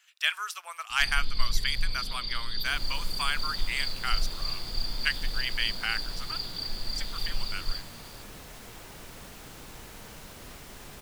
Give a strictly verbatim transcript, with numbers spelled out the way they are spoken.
Denver is the one that I have the most faith in. That's why I'm going with that. Both Feinberg and Kasparov pick the Green Bay Packers. I'm not super feeling that right